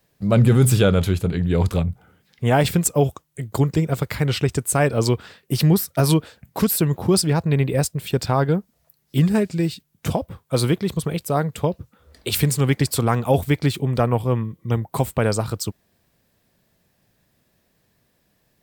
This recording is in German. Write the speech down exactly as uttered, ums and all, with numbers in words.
man gewöhnt sich ja natürlich dann irgendwie auch dran. Ja, ich finde es auch grundlegend einfach keine schlechte Zeit. Also ich muss, also kurz zum Kurs, wir hatten den in die ersten vier Tage inhaltlich top. Also wirklich, muss man echt sagen, top. Ich finde es nur wirklich zu lang, auch wirklich, um da noch ähm, mit dem Kopf bei der Sache zu